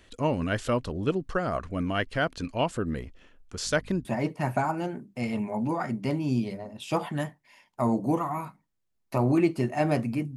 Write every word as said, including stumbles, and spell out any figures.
Oh, and I felt a little proud when my captain offered me the second. ساعتها فعلا آه، الموضوع اداني آه، شحنة أو جرعة طويلة الأمد جدا.